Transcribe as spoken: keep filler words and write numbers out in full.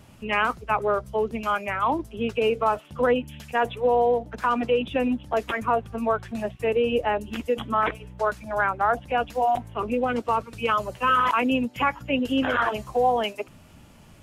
now that we're closing on now. He gave us great schedule accommodations. Like, my husband works in the city and he didn't mind working around our schedule. So he went above and beyond with that. I mean, texting, emailing, calling.